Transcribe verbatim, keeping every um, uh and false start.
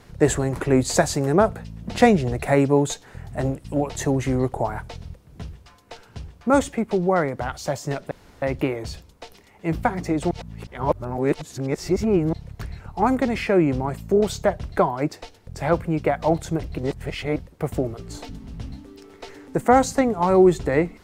This will include setting them up, changing the cables and what tools you require. Most people worry about setting up their gears. In fact, it's I'm going to show you my four-step guide to helping you get ultimate gear performance. The first thing I always do